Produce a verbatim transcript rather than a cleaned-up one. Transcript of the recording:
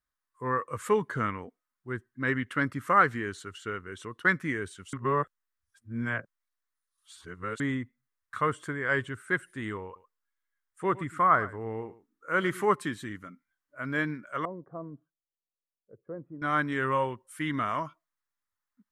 or a full colonel with maybe twenty-five years of service or twenty years of service, be close to the age of fifty or forty-five or early forties even. And then along comes a twenty-nine-year-old female